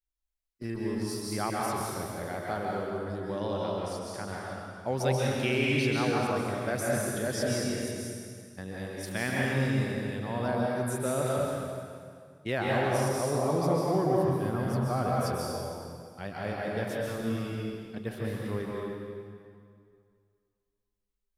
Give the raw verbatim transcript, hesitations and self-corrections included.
It was the opposite effect, like, I thought it went really well, and I was kinda I was, like, engaged, and I was, like, invested in Jesse and and his family and and all that good stuff, and yeah, I was I was I was on board with it, man, I was about it, so I I I definitely I definitely enjoyed it.